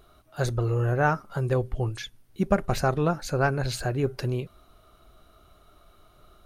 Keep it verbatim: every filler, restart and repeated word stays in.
Es valorarà en deu punts i per passar-la serà necessari obtenir